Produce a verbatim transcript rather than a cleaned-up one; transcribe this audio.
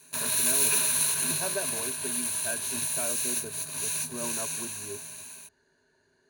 personality. You have that voice that you've had since childhood that's, that's grown up with you.